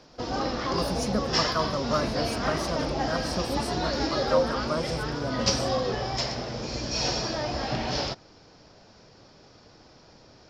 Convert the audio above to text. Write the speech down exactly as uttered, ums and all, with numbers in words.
L'Oficina Comarcal del Bages passa a denominar-se Oficina Comarcal del Bages-Moianès.